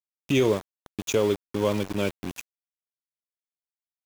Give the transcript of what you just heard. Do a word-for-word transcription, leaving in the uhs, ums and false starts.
пела, отвечал Иван Игнатьевич.